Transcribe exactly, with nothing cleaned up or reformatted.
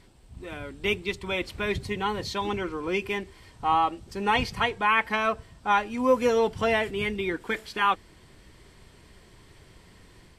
uh, dig just the way it's supposed to. None of the cylinders are leaking. Um, it's a nice tight backhoe. Uh, you will get a little play out at the end of your quick style.